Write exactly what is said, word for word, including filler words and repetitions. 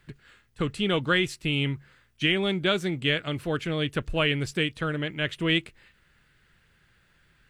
Totino Grace team. Jalen doesn't get, unfortunately, to play in the state tournament next week.